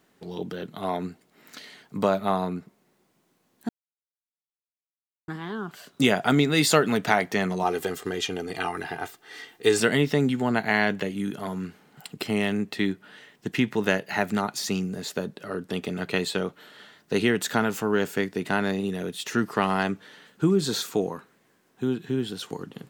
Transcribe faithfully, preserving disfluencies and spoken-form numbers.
a little bit. Um, but um, and a half. Yeah, I mean, they certainly packed in a lot of information in the hour and a half. Is there anything you want to add that you um can to the people that have not seen this, that are thinking, okay, so they hear it's kind of horrific, they kind of, you know, it's true crime. Who is this for? Who who is this for, Dan?